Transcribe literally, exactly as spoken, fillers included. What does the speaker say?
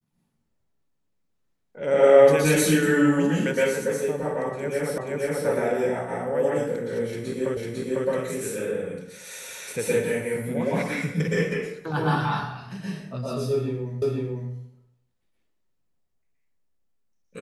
Euh, bien sûr, oui, mais c'est c'est pas mal bien fait, bien fait d'aller à Hawaï. Donc, euh, je dirais, je dirais pas que c'est c'est un rêve pour moi. Absolument, absolument.